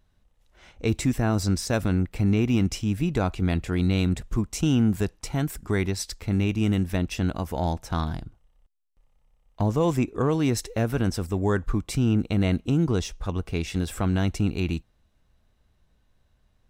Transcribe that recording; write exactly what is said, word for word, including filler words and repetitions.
A two thousand seven Canadian T V documentary named Poutine the tenth greatest Canadian invention of all time. Although the earliest evidence of the word poutine in an English publication is from nineteen eighty,